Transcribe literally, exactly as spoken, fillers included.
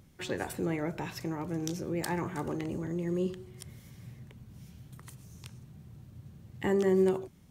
Actually that familiar with Baskin Robbins. We, I don't have one anywhere near me. And then the